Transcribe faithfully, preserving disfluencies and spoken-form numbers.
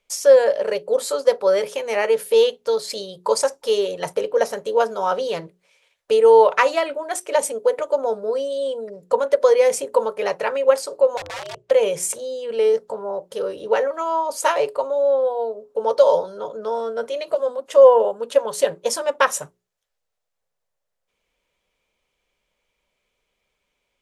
eh, recursos de poder generar efectos y cosas que en las películas antiguas no habían. Pero hay algunas que las encuentro como muy, ¿cómo te podría decir? Como que la trama igual son como muy predecibles, como que igual uno sabe como, como todo, no, no, no tiene como mucho, mucha emoción. Eso me pasa.